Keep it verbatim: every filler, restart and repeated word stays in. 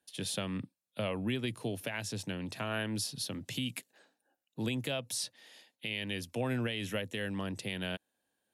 It's just some uh, really cool fastest known times, some peak link ups, and is born and raised right there in Montana.